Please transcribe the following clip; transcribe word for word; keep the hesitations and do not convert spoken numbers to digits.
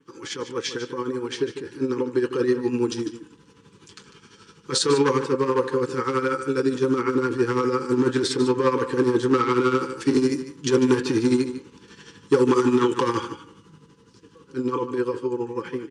وشر الشيطان وشركه إن ربي قريب مجيب. أسأل الله تبارك وتعالى الذي جمعنا في هذا المجلس المبارك أن يجمعنا في جنته يوم أن نلقاه إن ربي غفور رحيم.